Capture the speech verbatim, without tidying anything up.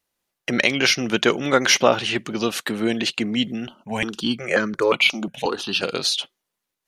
Im Englischen wird der umgangssprachliche Begriff gewöhnlich gemieden, wohingegen er im Deutschen gebräuchlicher ist.